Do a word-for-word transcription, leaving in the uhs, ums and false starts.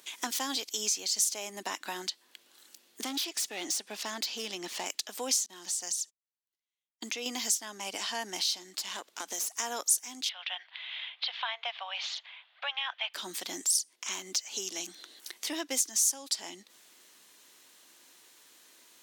and found it easier to stay in the background. Then she experienced the profound healing effect of voice analysis. Andrina has now made it her mission to help others, adults and children, to find their voice, bring out their confidence and healing. Through her business Soultone,